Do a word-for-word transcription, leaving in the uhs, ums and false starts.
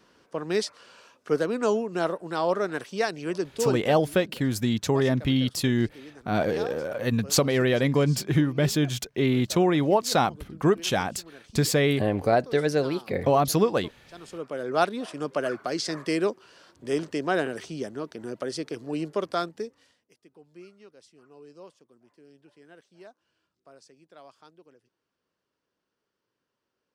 por mes. Pero también un, un ahorro de energía a nivel de todo. Tilly Elphick, who's the Tory M P to uh, in some area in England, who messaged a Tory WhatsApp group chat to say, I'm glad there was a leaker. Oh, absolutely. No solo para el barrio, sino para el país entero del tema de la energía, ¿no? Que me parece que es muy importante este convenio que ha sido novedoso con el Ministerio de Industria y Energía para seguir trabajando con el